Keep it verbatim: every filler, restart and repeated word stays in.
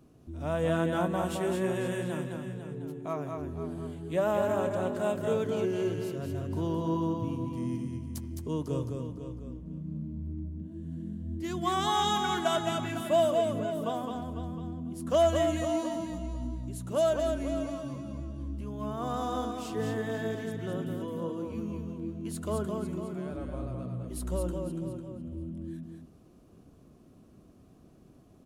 Ayana mashena Yara takabrodil Sanakobi Oh go go go go The one who loved you before you were found He's calling you He's calling you The one who shed his blood for you He's calling you He's calling you